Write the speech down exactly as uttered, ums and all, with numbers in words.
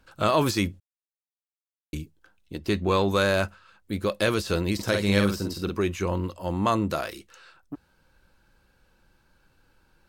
Uh, obviously, he did well there. We got Everton. He's, He's taking, taking Everton, Everton to the bridge on, on Monday.